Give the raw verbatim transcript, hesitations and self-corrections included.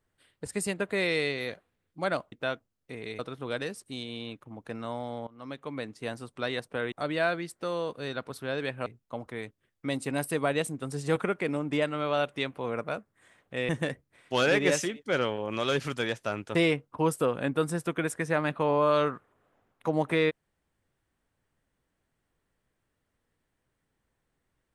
Es que siento que, bueno, ahorita eh, otros lugares y como que no, no me convencían sus playas, pero había visto eh, la posibilidad de viajar, como que mencionaste varias, entonces yo creo que en un día no me va a dar tiempo, ¿verdad? Eh, Puede que dirías, sí, pero no lo disfrutarías tanto. sí, justo. Entonces, ¿tú crees que sea mejor como que